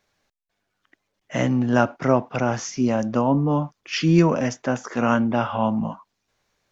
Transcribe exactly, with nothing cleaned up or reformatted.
En la propra sia domo ĉiu estas granda homo.